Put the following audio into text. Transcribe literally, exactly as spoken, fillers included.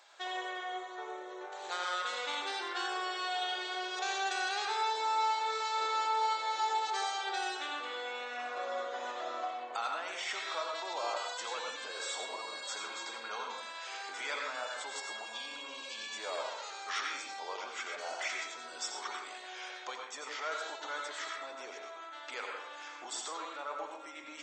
Она еще как была деловитая, собранная, целеустремленная, верная отцовскому имени и идеалу, жизнь, положившая на общественное служение. Поддержать утративших надежду. Первое. Устроить на работу перебежчиков.